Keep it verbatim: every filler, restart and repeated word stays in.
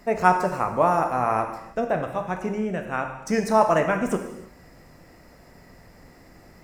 ใช่ครับจะถามว่าตั้งแต่มาเข้าพักที่นี่นะครับชื่นชอบอะไรมากที่สุด